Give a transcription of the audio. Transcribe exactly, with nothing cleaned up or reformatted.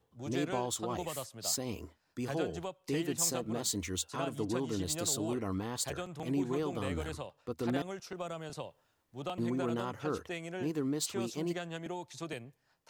Nabal's wife, saying, Behold, David sent messengers out of the wilderness to salute our master, and he railed on them. But the men we were not hurt, neither missed we any